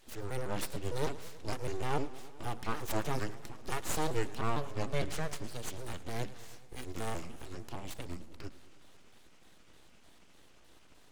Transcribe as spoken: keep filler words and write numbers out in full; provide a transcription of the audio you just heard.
If you're interested in it, let me know. Uh, Paul's like, I'm not Sunday, Paul. There'll be a church with this and like that. And, uh, and then Paul's going to